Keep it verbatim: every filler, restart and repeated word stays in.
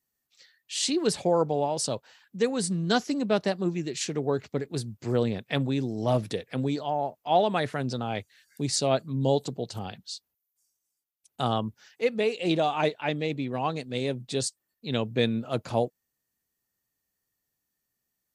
She was horrible also. There was nothing about that movie that should have worked, but it was brilliant. And we loved it. And we all, all of my friends and I, we saw it multiple times. Um, it may, you know, I, I may be wrong. It may have just, you know, been a cult